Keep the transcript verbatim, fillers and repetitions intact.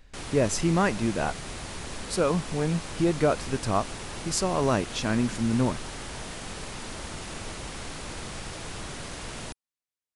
Yes, he might do that. So, when he had got to the top, he saw a light shining from the north.